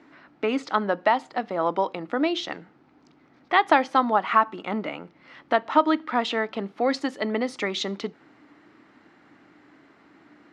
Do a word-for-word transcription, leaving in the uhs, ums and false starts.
based on the best available information. That's our somewhat happy ending, that public pressure can force this administration to